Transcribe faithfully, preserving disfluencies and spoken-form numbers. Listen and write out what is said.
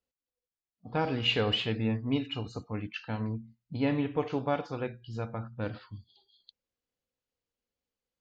Otarli się o siebie, milczał za policzkami i Emil poczuł bardzo lekki zapach perfum.